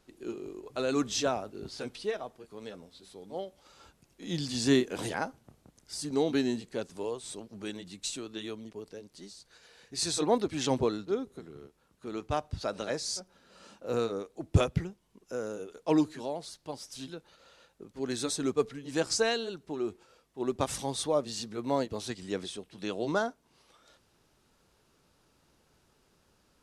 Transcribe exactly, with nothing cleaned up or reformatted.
euh, à la loggia de Saint-Pierre, après qu'on ait annoncé son nom, il disait rien, sinon benedicat vos ou benedictio Dei omnipotentis. Et c'est seulement depuis Jean-Paul deux que le, que le pape s'adresse euh, au peuple. Euh, en l'occurrence, pense-t-il, pour les uns c'est le peuple universel, pour le, pour le pape François, visiblement, il pensait qu'il y avait surtout des Romains.